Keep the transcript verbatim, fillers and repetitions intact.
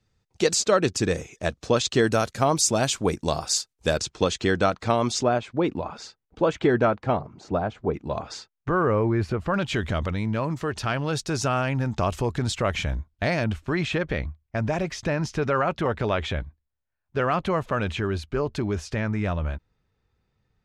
Get started today at plushcare.com slash weight loss. That's plushcare.com slash weight loss. plushcare.com slash weight loss. Burrow is a furniture company known for timeless design and thoughtful construction and free shipping, and that extends to their outdoor collection. Their outdoor furniture is built to withstand the element.